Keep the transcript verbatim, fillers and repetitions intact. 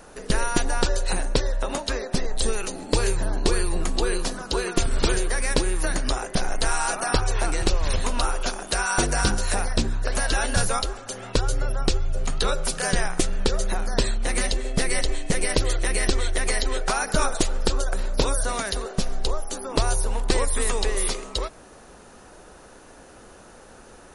I'm a bit Twitter, wave, wave, wave, wave, wave, wave, ma da da da, ma da da da, da da da da, don't get out, yage, yage, yage, yage, yage, back up, what's the way, what's the way,